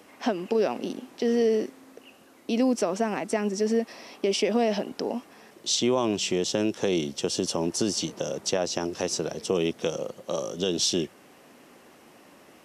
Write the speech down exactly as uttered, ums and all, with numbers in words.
很不容易，就是一路走上来这样子，就是也学会了很多。希望学生可以就是从自己的家乡开始来做一个呃认识。